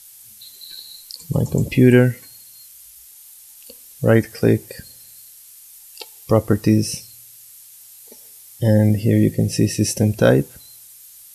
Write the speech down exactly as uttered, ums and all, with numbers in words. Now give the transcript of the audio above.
my computer, right click, properties, and here you can see system type.